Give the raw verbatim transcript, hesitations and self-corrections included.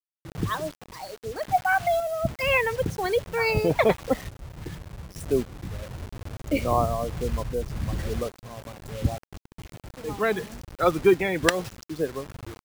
I was like, look at my man out there, number twenty-three. Stupid, man. No, I always play my best. My good luck to all my Hey, Brandon, that was a good game, bro. Appreciate it, bro.